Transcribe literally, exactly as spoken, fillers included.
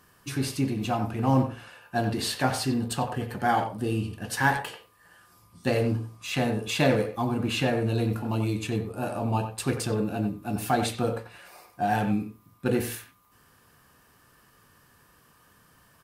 interested in jumping on and discussing the topic about the attack, then share share it. I'm going to be sharing the link on my YouTube, uh, on my Twitter and, and, and Facebook. Um, but if